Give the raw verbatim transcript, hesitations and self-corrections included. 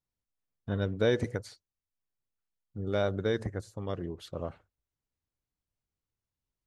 انا بدايتي كانت لا بدايتي كانت في ماريو بصراحة.